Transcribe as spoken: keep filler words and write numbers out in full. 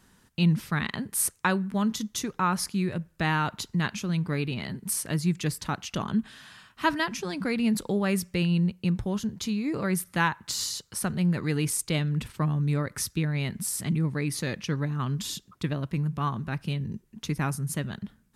in France, I wanted to ask you about natural ingredients, as you've just touched on. Have natural ingredients always been important to you, or is that something that really stemmed from your experience and your research around developing the balm back in two thousand seven?